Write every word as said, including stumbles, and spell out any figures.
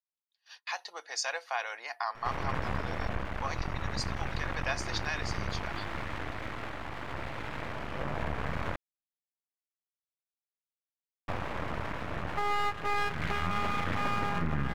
حتی به پسر فراری عمم هم قول داده، با اینکه میدونست که ممکنه به دستش نرسه هیچ وقت.